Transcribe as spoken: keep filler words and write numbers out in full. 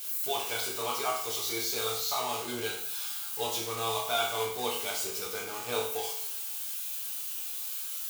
Podcastit ovat jatkossa siis siellä saman yhden otsikon alla Pääkallon podcastit, joten ne on helppo